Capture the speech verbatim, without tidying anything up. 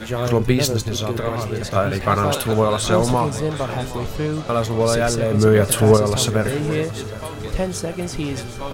Sulla on business, niin saat rahaa virtaa, eli kanavasta sulla voi olla se oma. Tällä sulla voi olla jälleen myyjät, sulla voi olla se verkko.